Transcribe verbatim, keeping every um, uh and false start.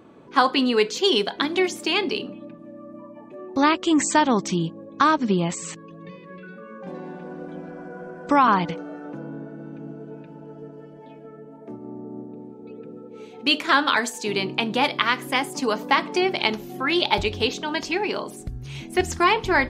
helping you achieve understanding. Lacking subtlety, obvious. Broad. Become our student and get access to effective and free educational materials. Subscribe to our